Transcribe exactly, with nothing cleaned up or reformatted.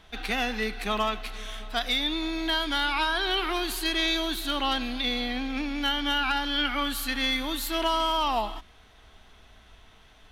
ذكرك فإن مع العسر يسرا إن مع العسر يسرا